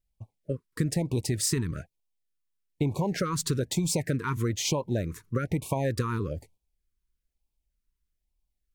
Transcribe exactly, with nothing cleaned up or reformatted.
or contemplative cinema. In contrast to the two-second average shot length, rapid-fire dialogue